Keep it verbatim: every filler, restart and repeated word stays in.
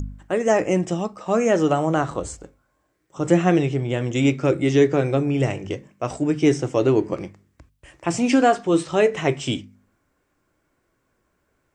ولی در انتها کاری از آدما نخواسته. خاطر همینه که میگم اینجا یه, کار... یه جای کار انگار میلنگه و خوبه که استفاده بکنیم. پس این شد از پست های تکی.